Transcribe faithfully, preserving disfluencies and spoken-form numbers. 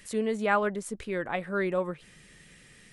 As soon as Yowler disappeared, I hurried over.